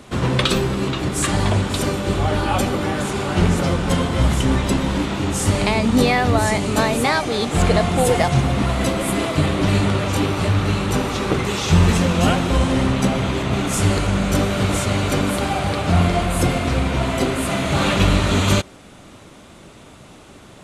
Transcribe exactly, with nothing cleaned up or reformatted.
And here my, my Navi is gonna pull it up.